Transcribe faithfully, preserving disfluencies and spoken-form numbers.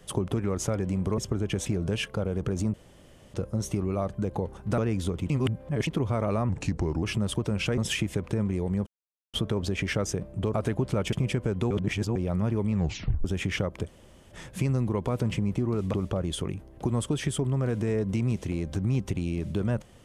sculpturilor sale din unsprezece fildeș care reprezintă în stilul Art Deco, dar exotic. Shintru Haralam Chiporuș, născut în șaisprezece septembrie o mie opt sute optzeci și șase, a trecut la cernice pe douăzeci ianuarie o mie nouă sute optzeci și șapte, fiind îngropat în cimitirul Parisului. Cunoscut și sub numele de Dimitri, Dmitri, Demet,